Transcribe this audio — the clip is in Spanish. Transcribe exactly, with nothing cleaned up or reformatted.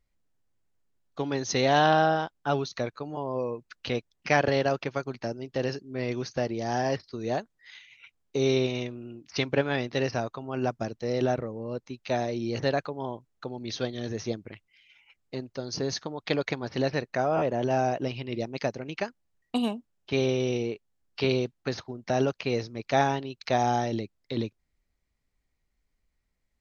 Comencé a, a buscar como qué carrera o qué facultad me interes- me gustaría estudiar. Em, siempre me había interesado como la parte de la robótica y ese era como, como mi sueño desde siempre. Entonces como que lo que más se le acercaba era la, la ingeniería mecatrónica, Ujú. que, que pues junta lo que es mecánica, ele-